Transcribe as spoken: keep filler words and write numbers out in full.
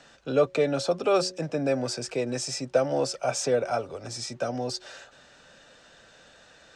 Lo que nosotros entendemos es que necesitamos hacer algo, necesitamos